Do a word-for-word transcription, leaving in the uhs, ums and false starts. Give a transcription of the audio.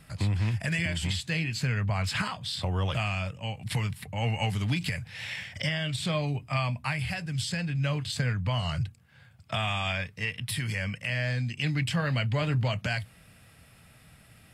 Mm-hmm. And they actually mm-hmm. stayed at Senator Bond's house. Oh, really? Uh, for, for over the weekend. And so um, I had them send a note to Senator Bond uh, to him, and in return, my brother brought back